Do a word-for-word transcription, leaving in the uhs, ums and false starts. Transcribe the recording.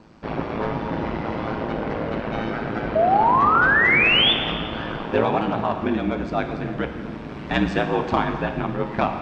There are one and a half million motorcycles in Britain, and several times that number of cars.